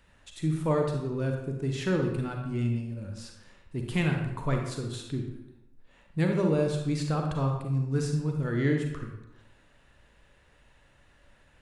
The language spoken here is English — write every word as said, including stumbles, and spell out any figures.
too far to the left that they surely cannot be aiming at us. They cannot be quite so stupid. Nevertheless, we stop talking and listen with our ears pricked.